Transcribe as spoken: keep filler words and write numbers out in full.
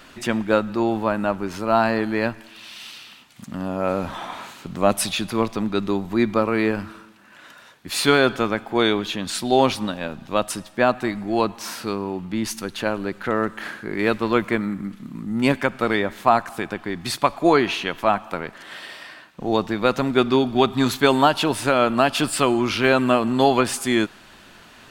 В третьем году война в Израиле, в двадцать четвёртом году выборы. И все это такое очень сложное. двадцать пятый год, убийство Чарли Кирк. И это только некоторые факты, такие беспокоящие факторы. Вот. И в этом году год не успел начался, начаться уже на новости.